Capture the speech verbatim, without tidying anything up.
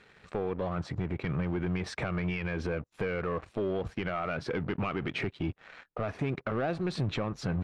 forward line significantly with a miss coming in as a third or a fourth. You know, I don't know, so it might be a bit tricky. But I think Erasmus and Johnson